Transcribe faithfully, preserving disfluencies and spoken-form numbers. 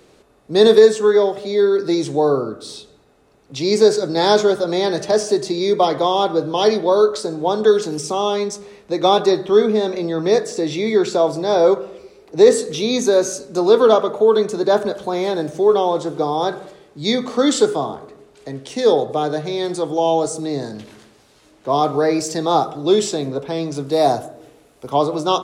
Men of Israel, hear these words. Jesus of Nazareth, a man attested to you by God with mighty works and wonders and signs that God did through him in your midst, as you yourselves know. This Jesus, delivered up according to the definite plan and foreknowledge of God, you crucified and killed by the hands of lawless men. God raised him up, loosing the pangs of death, because it was not